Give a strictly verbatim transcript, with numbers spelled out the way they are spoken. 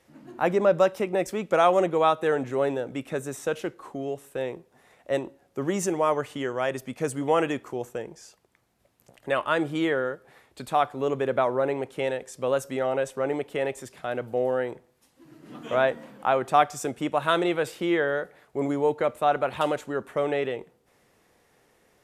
I get my butt kicked next week, but I want to go out there and join them because it's such a cool thing. And the reason why we're here, right, is because we want to do cool things. Now, I'm here to talk a little bit about running mechanics, but let's be honest, running mechanics is kind of boring, right? I would talk to some people. How many of us here, when we woke up, thought about how much we were pronating?